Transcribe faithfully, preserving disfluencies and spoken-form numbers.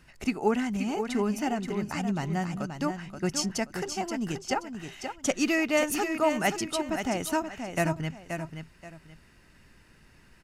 그리고 올 한 해 좋은 사람들을 많이 만나는 것도 이거 진짜 큰 행운이겠죠? 자, 일요일엔 성공 맛집 슈퍼타에서 여러분의 여러분의